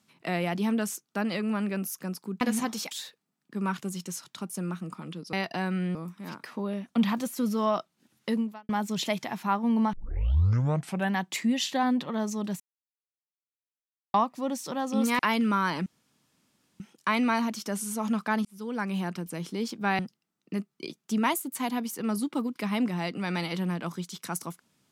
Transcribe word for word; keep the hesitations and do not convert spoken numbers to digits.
Äh, ja, die haben das dann irgendwann ganz, ganz gut das hatte ich gemacht, dass ich das trotzdem machen konnte. So. Äh, ähm, so, ja. Cool. Und hattest du so irgendwann mal so schlechte Erfahrungen gemacht, jemand vor deiner Tür stand oder so, dass du stalkt wurdest oder so? Ja, einmal. Einmal hatte ich das, das ist auch noch gar nicht so lange her tatsächlich, weil die meiste Zeit habe ich es immer super gut geheim gehalten, weil meine Eltern halt auch richtig krass drauf